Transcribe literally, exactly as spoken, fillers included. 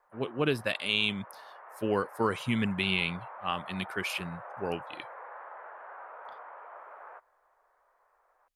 what what is the aim for for a human being um, in the Christian worldview?